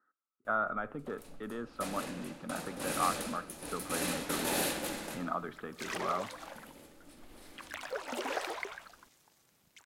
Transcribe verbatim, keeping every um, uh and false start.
Yeah, and I think it, it is somewhat unique, and I think that auction markets still play a major role in other states as well.